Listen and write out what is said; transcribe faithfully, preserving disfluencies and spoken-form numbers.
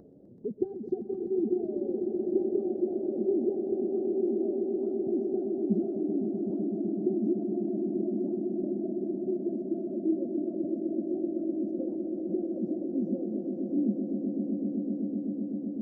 E calcio fornito, che gol, Giuseppe Fornito, ha pescato il Giorgi al ventesimo della ripresa, e mette il punto esclamativo sulla prestazione maiuscola della Gelbison.